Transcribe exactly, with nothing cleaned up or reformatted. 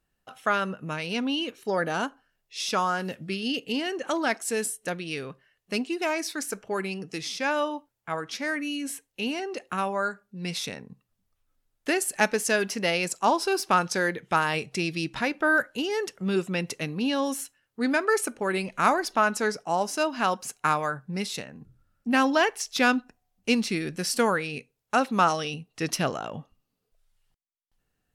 From Miami, Florida, Sean B. and Alexis W. Thank you guys for supporting the show, our charities, and our mission. This episode today is also sponsored by Davy Piper and Movement and Meals. Remember, supporting our sponsors also helps our mission. Now let's jump into the story of Molly Dattilo.